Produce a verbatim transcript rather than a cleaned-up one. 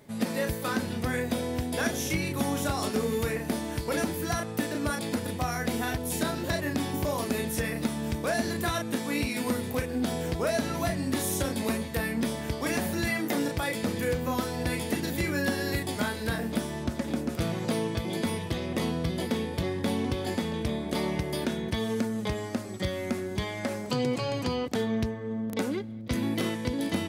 Death and the breath, that she goes all the way. When I'm flat to the mat with the party hats, I'm heading for they'd say. Well, I thought that we were quitting. Well, when the sun went down, with a flame from the pipe I drove all night to the fuel it ran out.